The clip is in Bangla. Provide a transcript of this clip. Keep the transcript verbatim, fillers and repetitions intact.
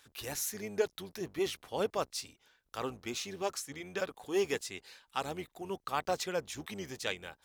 গ্যাস সিলিন্ডার তুলতে বেশ ভয় পাচ্ছি, কারণ বেশিরভাগ সিলিন্ডার ক্ষয়ে গেছে আর আমি কোনো কাটাছেঁড়ার ঝুঁকি নিতে চাই না।